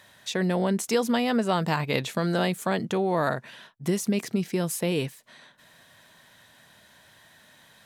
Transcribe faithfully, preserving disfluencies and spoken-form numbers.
sure no one steals my Amazon package from my front door. This makes me feel safe.